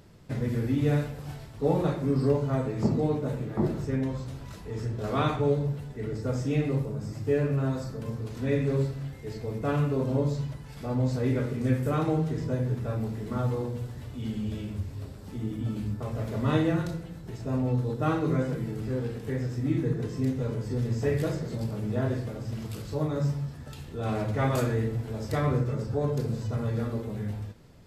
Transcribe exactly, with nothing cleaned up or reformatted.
A mediodía, con la Cruz Roja de escolta, que le agradecemos ese trabajo que lo está haciendo con las cisternas, con otros medios, escoltándonos. Vamos a ir al primer tramo, que está entre Tambo Quemado y, y, y Pantacamaya. Estamos dotando, gracias al Ministerio de Defensa Civil, de trescientas raciones secas, que son familiares para cinco personas. La cámara de, las cámaras de transporte nos están ayudando con el